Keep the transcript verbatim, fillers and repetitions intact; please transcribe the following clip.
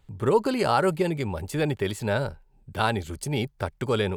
Broccoli ఆరోగ్యానికి మంచిదని తెలిసినా దాని రుచిని తట్టుకోలేను.